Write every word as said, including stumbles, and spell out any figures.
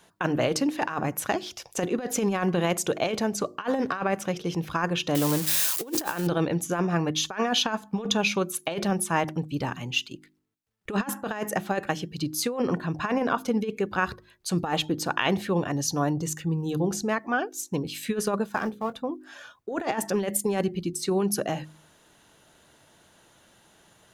Anwältin für Arbeitsrecht. Seit über zehn Jahren berätst du Eltern zu allen arbeitsrechtlichen Fragestellungen, unter anderem im Zusammenhang mit Schwangerschaft, Mutterschutz, Elternzeit und Wiedereinstieg. Du hast bereits erfolgreiche Petitionen und Kampagnen auf den Weg gebracht, zum Beispiel zur Einführung eines neuen Diskriminierungsmerkmals, nämlich Fürsorgeverantwortung, oder erst im letzten Jahr die Petition zur Erhöhung